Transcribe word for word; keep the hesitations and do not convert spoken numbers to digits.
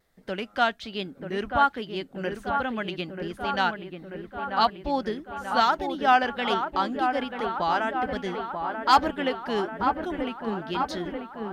தொலைக்காட்சியின் நிர்வாக இயக்குனர் சுப்பிரமணியன் பேசினார். அப்போது சாதனையாளர்களை அங்கீகரித்து பாராட்டுவது அவர்களுக்கு ஊக்கமளிக்கும் என்று